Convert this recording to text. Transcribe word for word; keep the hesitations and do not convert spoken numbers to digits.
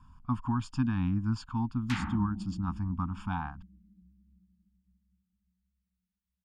Of course, today, this cult of the Stuarts is nothing but a fad.